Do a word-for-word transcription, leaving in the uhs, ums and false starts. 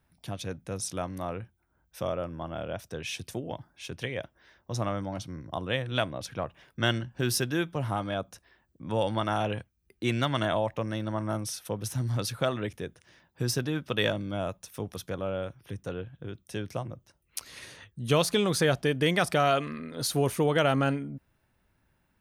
kanske inte ens lämnar förrän man är efter tjugotvå, tjugotre. Och sen har vi många som aldrig lämnar såklart. Men hur ser du på det här med att vad man är innan man är arton, innan man ens får bestämma över sig själv riktigt? Hur ser du på det med att fotbollsspelare flyttar ut till utlandet? Jag skulle nog säga att det, det är en ganska svår fråga där, men